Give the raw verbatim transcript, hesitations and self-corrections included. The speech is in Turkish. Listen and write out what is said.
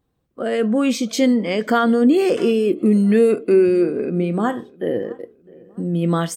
Bu iş için Kanuni ünlü mimar mimar